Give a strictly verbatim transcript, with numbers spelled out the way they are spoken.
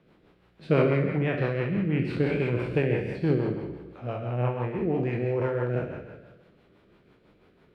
So we, we have to have a description of space too, uh, not only, only water and